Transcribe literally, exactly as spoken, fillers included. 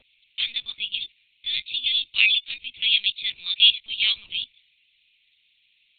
அந்த வகையில் திருச்சியில் பள்ளிக்கல்வித்துறை அமைச்சர் மகேஷ் பொய்யாமொழி